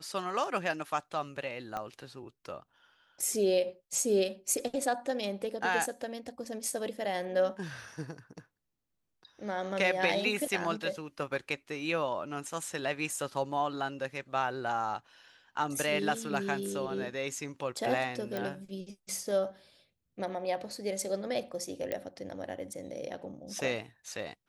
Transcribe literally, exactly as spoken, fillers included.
sono loro che hanno fatto Umbrella, oltretutto. Sì, sì, sì, esattamente, hai capito Eh. esattamente a cosa mi stavo riferendo. Mamma Che è mia, è bellissimo inquietante. oltretutto perché te- io non so se l'hai visto Tom Holland che balla Umbrella sulla canzone Sì, dei Simple certo che l'ho Plan. visto. Mamma mia, posso dire, secondo me è così che lui ha fatto innamorare Zendaya comunque. Sì, sì.